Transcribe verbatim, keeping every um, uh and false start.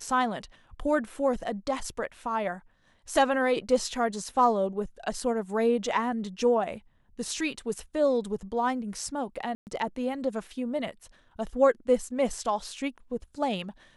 silent, poured forth a desperate fire. Seven or eight discharges followed with a sort of rage and joy. The street was filled with blinding smoke, and at the end of a few minutes, athwart this mist all streaked with flame,